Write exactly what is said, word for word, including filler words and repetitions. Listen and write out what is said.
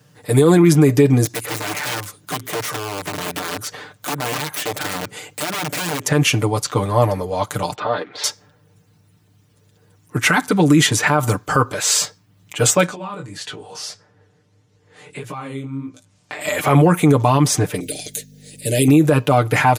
And the only reason they didn't is because I have good control over my dogs, good reaction time, and I'm paying attention to what's going on on the walk at all times. Retractable leashes have their purpose, just like a lot of these tools. If I'm, if I'm working a bomb sniffing dog, and I need that dog to have